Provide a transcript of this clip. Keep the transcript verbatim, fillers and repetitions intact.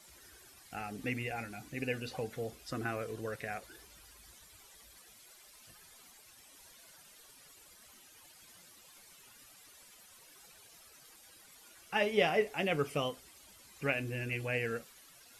Um, maybe, I don't know, maybe they were just hopeful somehow it would work out. I, yeah, I, I never felt threatened in any way or